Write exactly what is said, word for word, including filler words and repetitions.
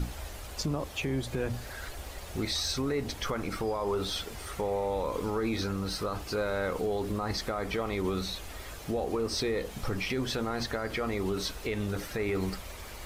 It's not Tuesday. We slid twenty-four hours for reasons that uh, old Nice Guy Johnny was, what we'll say, producer Nice Guy Johnny was in the field.